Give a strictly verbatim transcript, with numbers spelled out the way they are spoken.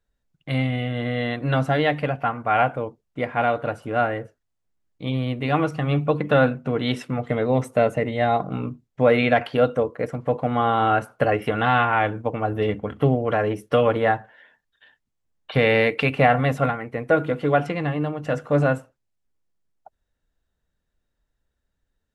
Eh, no sabía que era tan barato viajar a otras ciudades. Y digamos que a mí un poquito del turismo que me gusta sería un- poder ir a Kioto, que es un poco más tradicional, un poco más de cultura, de historia, que, que quedarme solamente en Tokio, que igual siguen habiendo muchas cosas.